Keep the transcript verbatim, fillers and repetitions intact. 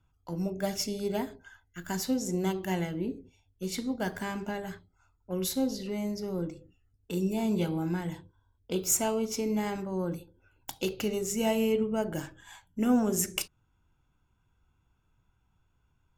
omugga Kiyira, akasozi Naggalabi, ekibuga Kampala, olusozi lw'Enzooli, ennyanja Wamala, ekisaawe ky'e Namboole, ekkereziya y'e Lubaga n'omuzikiti